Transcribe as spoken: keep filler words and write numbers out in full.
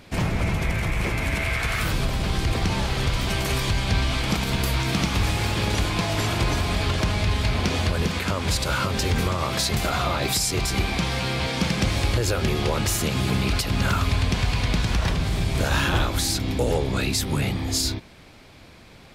When it comes to hunting marks in the Hive City, there's only one thing you need to know. The house always wins.